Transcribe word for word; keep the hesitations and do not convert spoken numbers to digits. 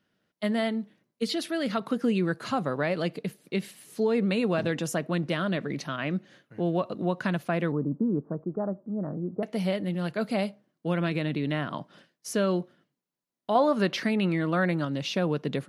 And then it's just really how quickly you recover, right? Like if, if Floyd Mayweather just like went down every time, right. well, what, what kind of fighter would he be? It's like, you gotta, you know, you get the hit and then you're like, okay, what am I going to do now? So all of the training you're learning on this show with the different